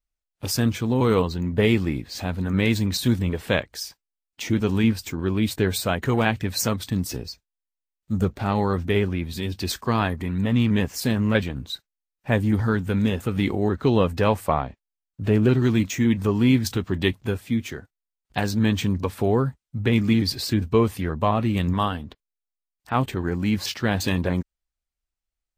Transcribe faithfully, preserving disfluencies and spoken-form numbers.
Essential oils and bay leaves have an amazing soothing effects. Chew the leaves to release their psychoactive substances. The power of bay leaves is described in many myths and legends. Have you heard the myth of the Oracle of Delphi? They literally chewed the leaves to predict the future. As mentioned before, bay leaves soothe both your body and mind. How to relieve stress and anxiety.